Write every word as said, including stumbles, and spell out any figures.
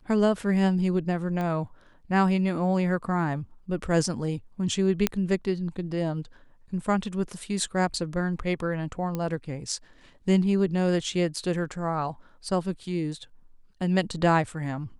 Her love for him he would never know. Now he knew only her crime. But presently, when she would be convicted and condemned, confronted with the few scraps of burned paper in a torn letter case, then he would know that she had stood her trial, self-accused, and meant to die for him.